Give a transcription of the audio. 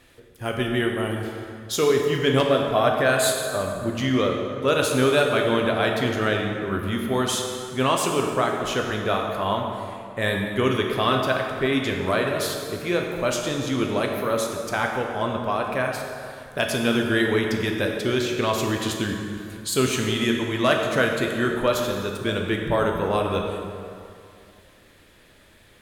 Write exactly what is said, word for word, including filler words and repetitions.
Happy to be here, Brian. So if you've been helped by the podcast, uh, would you uh, let us know that by going to iTunes and writing a review for us? You can also go to practical shepherding dot com and go to the contact page and write us. If you have questions you would like for us to tackle on the podcast, that's another great way to get that to us. You can also reach us through social media, but we like to try to take your questions. That's been a big part of a lot of the